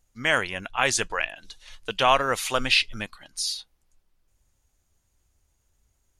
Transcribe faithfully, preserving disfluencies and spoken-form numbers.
Marion Isebrand, the daughter of Flemish immigrants.